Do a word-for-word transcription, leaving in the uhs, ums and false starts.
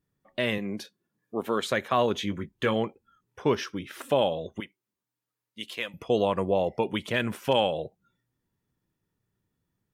and reverse psychology. We don't push, we fall. We you can't pull on a wall, but we can fall.